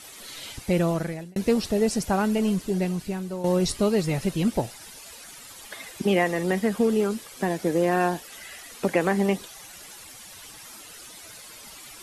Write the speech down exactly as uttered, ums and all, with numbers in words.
Pero realmente ustedes estaban denunciando esto desde hace tiempo. Mira, en el mes de junio, para que veas, porque además en esto